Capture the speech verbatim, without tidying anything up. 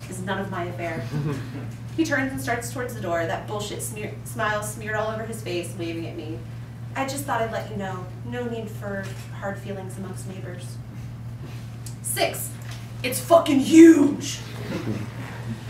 is none of my affair. He turns and starts towards the door, that bullshit smear smile smeared all over his face, waving at me. I just thought I'd let you know. No need for hard feelings amongst neighbors. Six. It's fucking huge.